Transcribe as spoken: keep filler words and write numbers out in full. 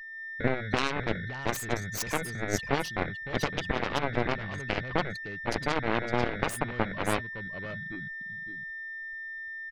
Äh, Wahnsinn. Ja, das, das, das, das kannst du dir nicht vorstellen. Ich habe nicht mal eine Ahnung, woher dieses Geld kommt. Geld. Total, total. Du hast einen neuen Master bekommen, aber